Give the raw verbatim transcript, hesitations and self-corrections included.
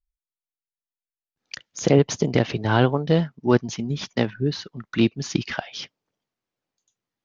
Selbst in der Finalrunde wurden sie nicht nervös und blieben siegreich.